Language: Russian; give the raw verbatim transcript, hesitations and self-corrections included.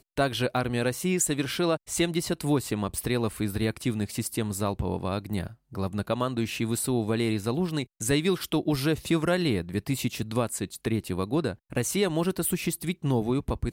Также армия России совершила семьдесят восемь обстрелов из реактивных систем залпового огня. Главнокомандующий ВСУ Валерий Залужный заявил, что уже в феврале две тысячи двадцать третьего года Россия может осуществить новую попытку